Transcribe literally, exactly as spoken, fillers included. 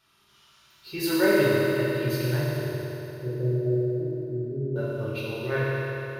He's a regular, and he's connected with an electrician that knows already.